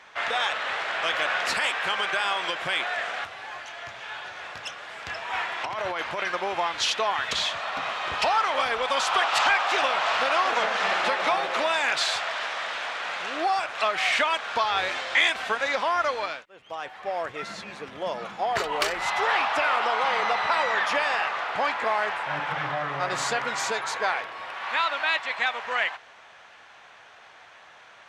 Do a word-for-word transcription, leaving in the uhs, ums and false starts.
That like a tank coming down the paint. Hardaway putting the move on Starks. Hardaway with a spectacular maneuver to go glass. What a shot by Anthony Hardaway. By far his season low. Hardaway straight down the lane, the power jam. Point guard on a seven six guy. Now the Magic have a break.